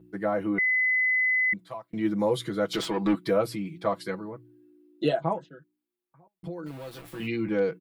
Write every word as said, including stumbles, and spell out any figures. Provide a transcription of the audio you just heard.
the guy who is talking to you the most, because that's just what Luke does. He, he talks to everyone. Yeah, how, for sure. How important was it for you to